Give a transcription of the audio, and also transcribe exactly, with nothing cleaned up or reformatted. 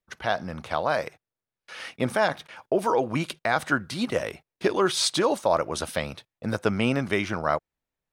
Patton in Calais. In fact, over a week after D-Day, Hitler still thought it was a feint and that the main invasion route